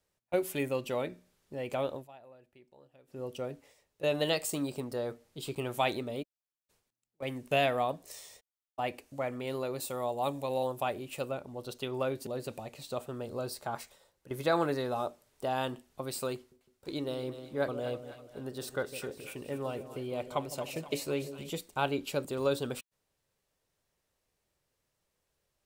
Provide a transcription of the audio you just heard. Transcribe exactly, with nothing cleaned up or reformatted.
Hopefully they'll join. There you go, invite a load of people and hopefully they'll join. But then the next thing you can do is you can invite your mates when they're on. Like when me and Lewis are all on, we'll all invite each other and we'll just do loads and loads of biker stuff and make loads of cash. But if you don't want to do that, then obviously put your name, your actual name in the description, in like the uh, comment section. Basically, you just add each other, do loads of missions.